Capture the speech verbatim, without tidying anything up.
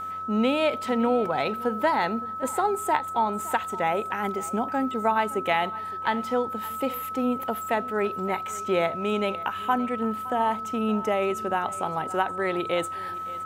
near to Norway. For them, the sun sets on Saturday and it's not going to rise again until the fifteenth of February next year, meaning one hundred thirteen days without sunlight. So that really is